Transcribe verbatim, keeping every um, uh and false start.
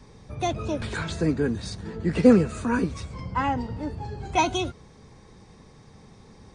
Gosh, thank goodness. You gave me a fright. Um, take it.